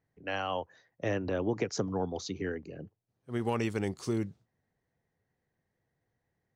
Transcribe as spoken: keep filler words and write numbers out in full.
now, and uh, we'll get some normalcy here again. And we won't even include